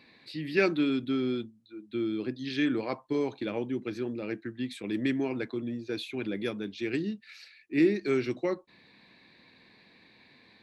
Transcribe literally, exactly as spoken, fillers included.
qui vient de, de, de, de rédiger le rapport qu'il a rendu au président de la République sur les mémoires de la colonisation et de la guerre d'Algérie. Et euh, je crois